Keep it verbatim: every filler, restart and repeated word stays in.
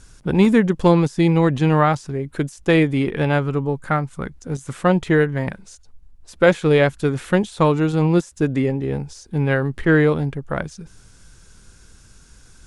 But neither diplomacy nor generosity could stay the inevitable conflict as the frontier advanced, especially after the French soldiers enlisted the Indians in their imperial enterprises.